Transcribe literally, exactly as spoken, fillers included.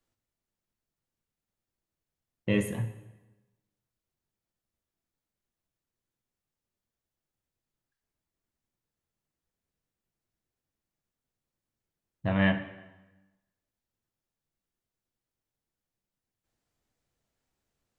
اسأل. تمام.